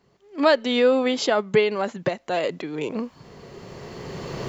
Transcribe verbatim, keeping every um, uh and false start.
What do you wish your brain was better at doing?